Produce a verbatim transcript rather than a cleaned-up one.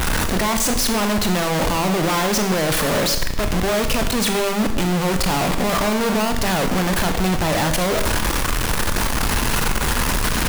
The gossips wanted to know all the whys and wherefores, but the boy kept his room in the hotel or only walked out when accompanied by Ethel